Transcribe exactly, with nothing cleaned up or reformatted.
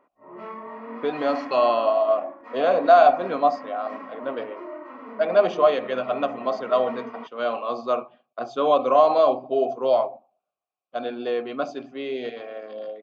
فيلم يا اسطى. ايه لا فيلم مصري يا عم، اجنبي ايه؟ اجنبي شويه كده، خلينا في المصري الاول نضحك شويه ونهزر. بس هو دراما وخوف رعب. كان اللي بيمثل فيه آه،